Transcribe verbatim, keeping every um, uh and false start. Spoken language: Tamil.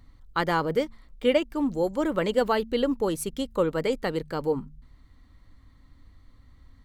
அதாவது, கிடைக்கும் ஒவ்வொரு வணிக வாய்ப்பிலும் போய் சிக்கிக் கொள்வதைத் தவிர்க்கவும்.